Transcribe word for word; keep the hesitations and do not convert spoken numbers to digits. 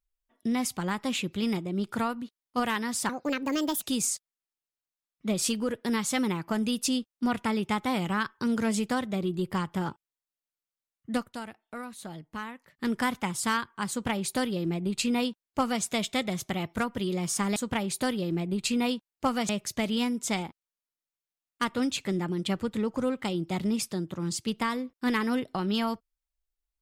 nespălată și plină de microbi, o rană sau un abdomen deschis. Desigur, în asemenea condiții, mortalitatea era îngrozitor de ridicată. doctor Russell Park, în cartea sa asupra istoriei medicinei, povestește despre propriile sale asupra istoriei medicinei, poveste experiențe. Atunci când am început lucrul ca internist într-un spital, în anul o mie opt